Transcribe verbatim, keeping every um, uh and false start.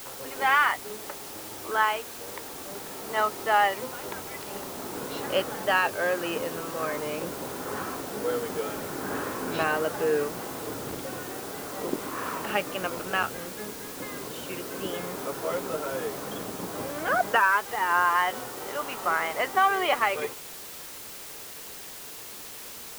Look at that. Like, no sun. It's that early in the morning. Where are we going? Malibu. Hiking up a mountain. Shoot a scene. How far is the hike? Not that bad. It'll be fine. It's not really a hike. Like